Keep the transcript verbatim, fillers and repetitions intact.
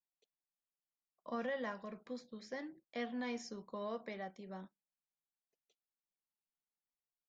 Horrela gorpuztu zen Ernaizu kooperatiba.